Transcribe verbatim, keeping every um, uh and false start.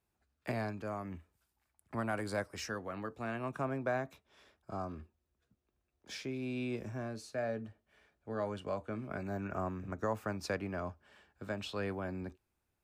And um, we're not exactly sure when we're planning on coming back. Um, she has said we're always welcome. And then um, my girlfriend said, you know, eventually when the